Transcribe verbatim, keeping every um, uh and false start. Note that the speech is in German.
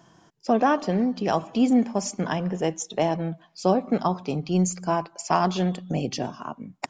Soldaten, die auf diesen Posten eingesetzt werden, sollten auch den Dienstgrad Sergeant Major haben.